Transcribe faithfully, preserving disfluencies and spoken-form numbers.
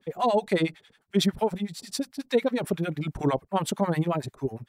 Åh, oh, okay. Hvis vi prøver, fordi så, så dækker vi ham for det der lille pull-up. Nå, så kommer han hele vejen til kurven.